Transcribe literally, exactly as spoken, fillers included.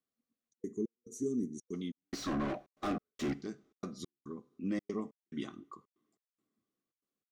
Le colorazioni disponibili sono aranciate, azzurro, nero e bianco.